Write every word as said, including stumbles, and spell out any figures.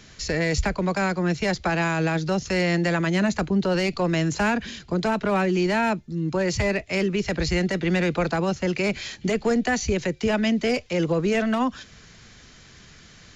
Está convocada, como decías, para las doce de la mañana, está a punto de comenzar. Con toda probabilidad puede ser el vicepresidente primero y portavoz el que dé cuenta si efectivamente el Gobierno